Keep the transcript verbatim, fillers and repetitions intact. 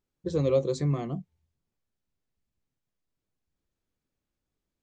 empezando la otra semana.